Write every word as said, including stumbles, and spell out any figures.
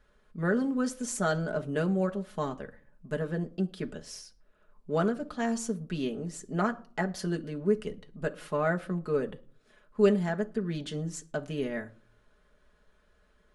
Merlin was the son of no mortal father, but of an incubus, one of a class of beings not absolutely wicked, but far from good, who inhabit the regions of the air.